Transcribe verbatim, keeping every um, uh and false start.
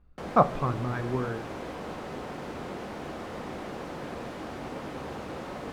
Upon my word.